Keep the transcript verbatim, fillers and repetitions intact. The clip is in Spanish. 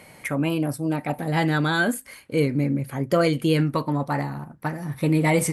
yo menos, una catalana más, eh, me, me faltó el tiempo como para, para generar ese